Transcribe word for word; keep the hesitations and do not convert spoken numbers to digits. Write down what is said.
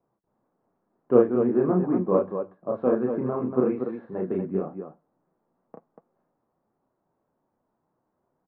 Doeddwn i ddim yn gwybod os oeddet ti mewn brith neu beidio.